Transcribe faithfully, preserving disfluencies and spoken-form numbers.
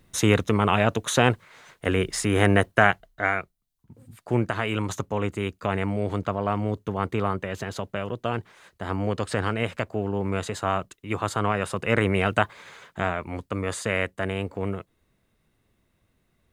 siirtymän ajatukseen, eli siihen, että ää, kun tähän ilmastopolitiikkaan ja muuhun tavallaan muuttuvaan tilanteeseen sopeudutaan. Tähän muutokseenhan ehkä kuuluu myös, ja saat Juha sanoa, jos olet eri mieltä, ää, mutta myös se, että niin kun